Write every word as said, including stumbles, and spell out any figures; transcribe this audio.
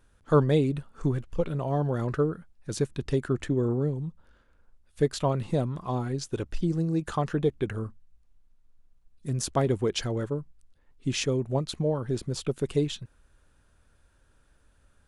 Her maid, who had put an arm round her as if to take her to her room, fixed on him eyes that appealingly contradicted her. In spite of which, however, he showed once more his mystification.